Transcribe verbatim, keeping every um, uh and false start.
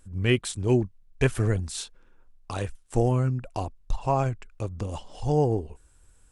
makes no difference. I formed a part of the whole.